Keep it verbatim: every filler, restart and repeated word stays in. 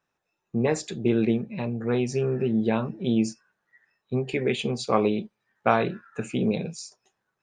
Nest building and raising the young is incubation solely by the females.